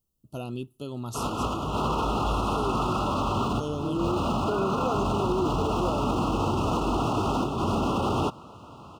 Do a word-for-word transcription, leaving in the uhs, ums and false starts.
Para mí pegó más seis. Pero bueno.